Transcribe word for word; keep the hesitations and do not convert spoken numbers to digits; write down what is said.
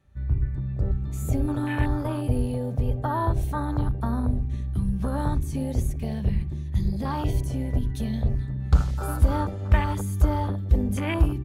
Sooner or later you'll be off on your own, a world to discover, a life to begin. Step by step and day